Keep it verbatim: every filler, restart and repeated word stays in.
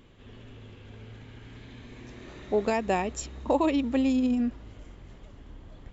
угадать. Ой, блин.